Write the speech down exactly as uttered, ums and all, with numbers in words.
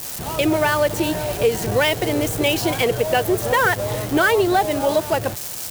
Immorality is rampant in this nation, and if it doesn't stop, nine eleven will look like a